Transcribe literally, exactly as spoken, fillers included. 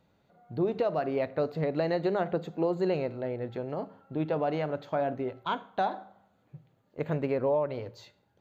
দুইটা বাড়ি, একটা হচ্ছে হেডলাইনের জন্য, একটা হচ্ছে ক্লোজিং হেডলাইনের জন্য, দুইটা বাড়ি আমরা ছয় আর দিয়ে আটটা এখান থেকে র নিয়েছি।